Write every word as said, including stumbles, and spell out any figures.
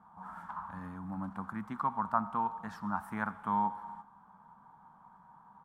eh, un momento crítico. Por tanto, es un acierto